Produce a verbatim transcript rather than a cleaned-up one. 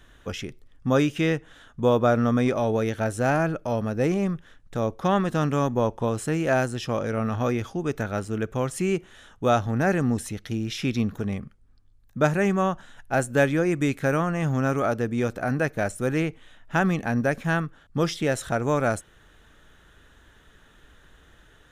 باشید. مایی که با برنامه آوای غزل آمده ایم تا کامتان را با کاسه ای از شاعرانه های خوب تغزل پارسی و هنر موسیقی شیرین کنیم. بهره ما از دریای بیکران هنر و ادبیات اندک است، ولی همین اندک هم مشتی از خروار است